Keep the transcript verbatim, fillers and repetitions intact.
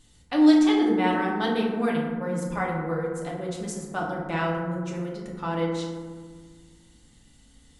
I will attend to the matter on Monday morning, were his parting words, at which Missus Butler bowed and withdrew into the cottage.